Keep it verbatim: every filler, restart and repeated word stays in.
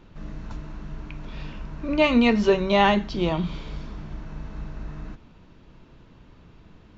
У меня нет занятия